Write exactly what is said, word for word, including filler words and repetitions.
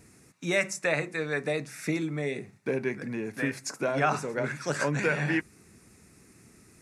Jetzt, der hat, der hat viel mehr. Der hat irgendwie fünfzig Tage ja, so. Gell? Und, äh, wie